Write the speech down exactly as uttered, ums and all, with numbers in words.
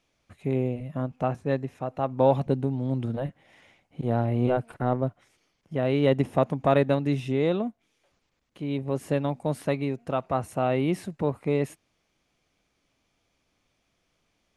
porque a Antártida é de fato a borda do mundo, né? E aí acaba. E aí é de fato um paredão de gelo que você não consegue ultrapassar isso porque